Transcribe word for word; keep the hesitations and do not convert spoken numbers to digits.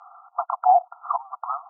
like a bolt from the blue.